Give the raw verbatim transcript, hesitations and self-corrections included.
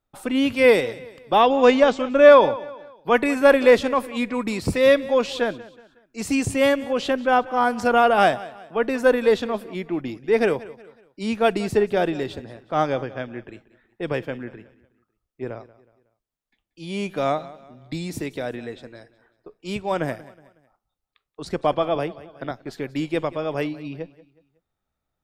Free के बाबू भैया सुन रहे हो? What is the relation of E to D? Same question, इसी सेम क्वेश्चन पे आपका आंसर आ रहा है। What is the relation of E to D? देख रहे हो ई का डी से क्या रिलेशन है? कहां गया भाई फैमिली ट्री? ए भाई फैमिली ट्री ये रहा। ई का डी से क्या रिलेशन है? तो ई कौन है? उसके पापा का भाई है ना, किसके? डी के पापा का भाई ई है।